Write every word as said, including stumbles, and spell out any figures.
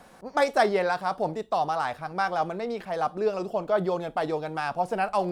ไม่ใจเย็นแล้วครับผมติดต่อมาหลายครั้งมากแล้วมันไม่มีใครรับเรื่องแล้วทุกคนก็โยนกันไปโยนกันมาเพราะฉะนั้นเอา